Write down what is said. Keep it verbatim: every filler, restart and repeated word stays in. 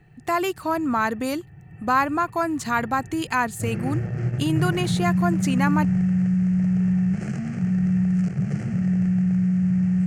Italy ᱠᱷᱚᱱ marble, Burma ᱠᱷᱚᱱ ᱡᱷᱟᱲᱵᱟᱹᱛᱤ ᱟᱨ ᱥᱮᱜᱩᱱ, Indonesia ᱠᱷᱚᱱ ᱪᱤᱱᱟᱢᱟᱴᱤ